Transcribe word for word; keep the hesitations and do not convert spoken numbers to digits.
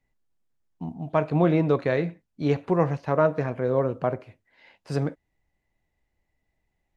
un un parque muy lindo que hay y es puros restaurantes alrededor del parque. Entonces, me